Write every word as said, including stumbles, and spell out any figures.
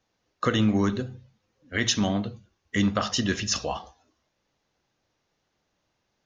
Collingwood, Richmond et une partie de Fitzroy.